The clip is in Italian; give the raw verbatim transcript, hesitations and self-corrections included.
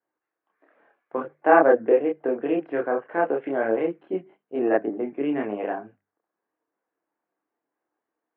Portava il berretto grigio calcato fino alle orecchie e la pellegrina nera.